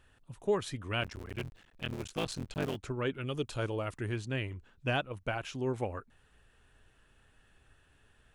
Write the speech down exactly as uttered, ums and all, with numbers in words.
Of course he graduated, and was thus entitled to write another title after his name, that of Bachelor of Art.